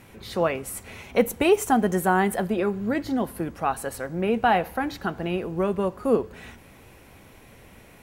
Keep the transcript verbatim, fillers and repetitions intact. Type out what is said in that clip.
choice. It's based on the designs of the original food processor made by a French company, Robocoupe.